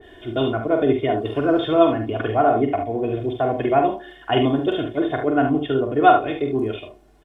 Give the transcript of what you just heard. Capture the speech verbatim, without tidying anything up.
resultado de una prueba pericial, después de habérselo dado a una entidad privada, oye, tampoco que les gusta lo privado, hay momentos en los cuales se acuerdan mucho de lo privado, ¿eh? Qué curioso.